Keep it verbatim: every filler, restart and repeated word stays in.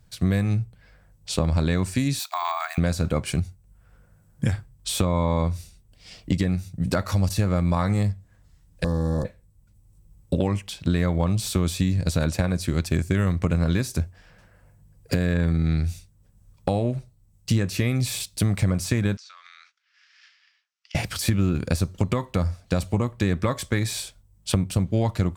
men som har lavet fees og en masse adoption. Ja. Så igen, der kommer til at være mange uh, alt layer ones, så at sige, altså alternativer til Ethereum på den her liste. Um, og de her chains, dem kan man se lidt som, ja, i princippet, altså produkter. Deres produkt, det er Blockspace, som, som bruger, kan du